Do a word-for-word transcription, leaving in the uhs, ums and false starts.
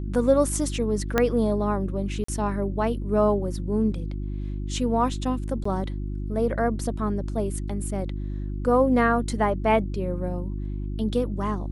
The little sister was greatly alarmed when she saw her white roe was wounded. She washed off the blood, laid herbs upon the place, and said, "Go now to thy bed, dear roe, and get well."